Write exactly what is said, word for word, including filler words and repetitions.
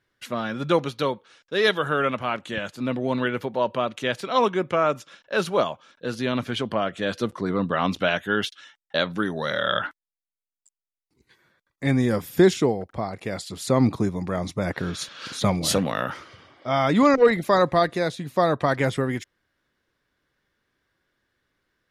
Fine. The dopest dope they ever heard on a podcast, the number one rated football podcast, and all the good pods, as well as the unofficial podcast of Cleveland Browns backers everywhere. And the official podcast of some Cleveland Browns backers somewhere. Somewhere. Uh, you want to know where you can find our podcast? You can find our podcast wherever you get